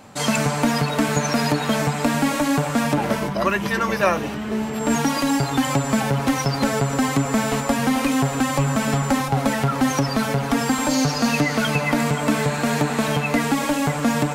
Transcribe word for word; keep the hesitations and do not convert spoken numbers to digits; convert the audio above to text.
Bolettine nominali.